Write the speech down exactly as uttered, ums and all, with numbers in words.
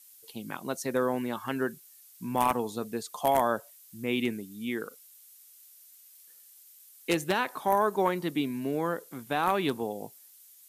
came out. And let's say there are only one hundred models of this car made in the year. Is that car going to be more valuable